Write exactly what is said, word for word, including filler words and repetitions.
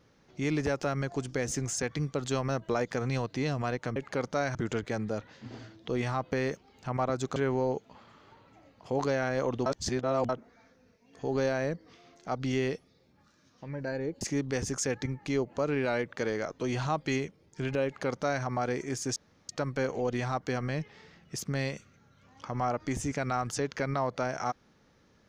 ये ले जाता है हमें कुछ बेसिक सेटिंग पर जो हमें अप्लाई करनी होती है, हमारे कंप्लीट करता है कंप्यूटर के अंदर। तो यहाँ पे हमारा जो है वो हो गया है और दोबारा हो गया है। अब ये हमें डायरेक्ट इसकी बेसिक सेटिंग के ऊपर रिडायरेक्ट करेगा। तो यहाँ पे रिडायरेक्ट करता है हमारे इस सिस्टम पे और यहाँ पे हमें इसमें हमारा पीसी का नाम सेट करना होता है।